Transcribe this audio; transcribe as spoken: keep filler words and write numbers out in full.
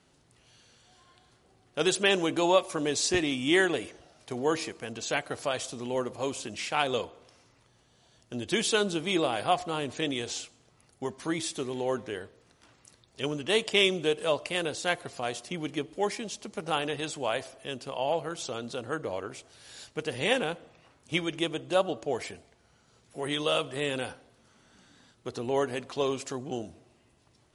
Now this man would go up from his city yearly to worship and to sacrifice to the Lord of hosts in Shiloh. And the two sons of Eli, Hophni and Phinehas, were priests to the Lord there. And when the day came that Elkanah sacrificed, he would give portions to Peninnah his wife and to all her sons and her daughters. But to Hannah he would give a double portion, for he loved Hannah. But the Lord had closed her womb.